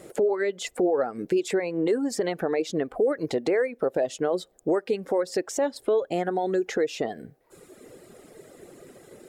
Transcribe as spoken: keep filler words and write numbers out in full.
Forage Forum, featuring news and information important to dairy professionals working for successful animal nutrition.